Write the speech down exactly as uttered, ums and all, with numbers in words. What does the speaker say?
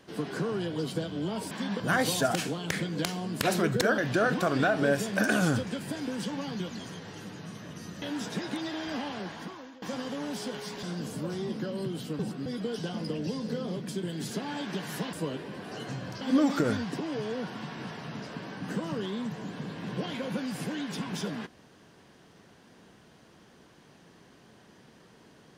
For Curry, it was that left nice shot. That's what Dirk, Dirk taught him that mess. Defenders around him. And taking it in hard. Curry with another assist. And three goes from Reba down to Luka. Hooks it inside to foot. Luka. Curry. Wide open three, Thompson.